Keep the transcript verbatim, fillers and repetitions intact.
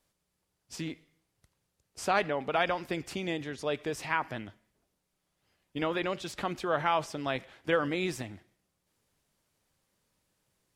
See, side note, but I don't think teenagers like this happen. You know, they don't just come through our house and like, they're amazing.